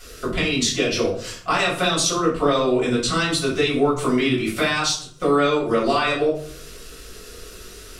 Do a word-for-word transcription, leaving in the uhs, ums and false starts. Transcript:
or painting schedule. I have found CertaPro in the times that they've worked for me to be fast, thorough, reliable.